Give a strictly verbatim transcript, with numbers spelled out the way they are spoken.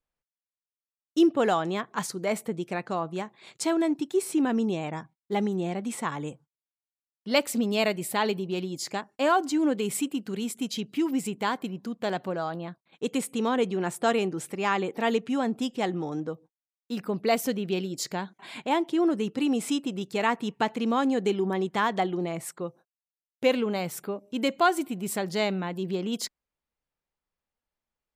In Polonia, a sud-est di Cracovia, c'è un'antichissima miniera, la miniera di sale. L'ex miniera di sale di Wieliczka è oggi uno dei siti turistici più visitati di tutta la Polonia e testimone di una storia industriale tra le più antiche al mondo. Il complesso di Wieliczka è anche uno dei primi siti dichiarati patrimonio dell'umanità dall'UNESCO. Per l'UNESCO, i depositi di salgemma di Wieliczka